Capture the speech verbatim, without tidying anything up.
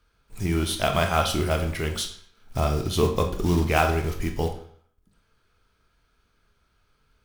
He was at my house. We were having drinks. Uh, it was a, a little gathering of people.